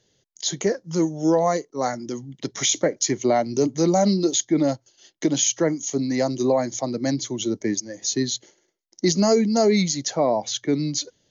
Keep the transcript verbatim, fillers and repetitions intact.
to get the right land, the, the prospective land, the, the land that's gonna gonna strengthen the underlying fundamentals of the business is is no no easy task. And